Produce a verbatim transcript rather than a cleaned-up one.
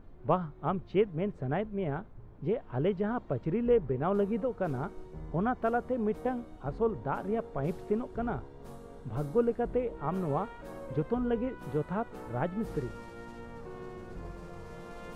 ᱵᱟᱦ ᱟᱢ ᱪᱮᱫ ᱢᱮᱱ ᱥᱟᱱᱟᱭᱮᱫ ᱢᱮᱭᱟ ᱡᱮ ᱟᱞᱮ ᱡᱟᱦᱟᱸ ᱯᱟᱹᱪᱨᱤ ᱞᱮ ᱵᱮᱱᱟᱣ ᱞᱟᱹᱜᱤᱫᱚᱜ ᱠᱟᱱᱟ ᱚᱱᱟ ᱛᱟᱞᱟᱛᱮ ᱢᱤᱫᱴᱟᱝ ᱟᱥᱚᱞ ᱫᱟᱜ ᱨᱮᱭᱟᱜ ᱯᱟᱭᱤᱯ ᱥᱮᱱᱚᱜ ᱠᱟᱱᱟ? ᱵᱷᱟᱜᱽᱜᱚ ᱞᱮᱠᱟᱛᱮ ᱟᱢ ᱱᱚᱣᱟ ᱡᱚᱛᱚᱱ ᱞᱟᱹᱜᱤᱫ ᱡᱚᱛᱷᱟᱛ ᱨᱟᱡᱽᱢᱤᱥᱛᱨᱤ ᱾